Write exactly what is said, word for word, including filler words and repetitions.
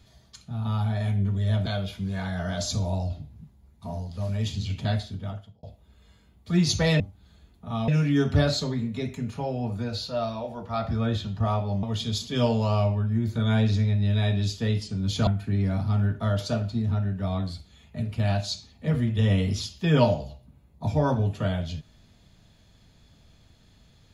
Uh, and we have that from the I R S, so all, all donations are tax deductible. Please spay uh, new to your pets so we can get control of this uh, overpopulation problem, which is still, uh, we're euthanizing in the United States and the country one hundred or seventeen hundred dogs and cats every day. Still a horrible tragedy.